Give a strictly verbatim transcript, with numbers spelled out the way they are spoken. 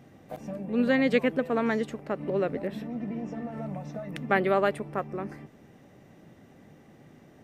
Bunun üzerine ceketle falan bence çok tatlı olabilir. Bence vallahi çok tatlı.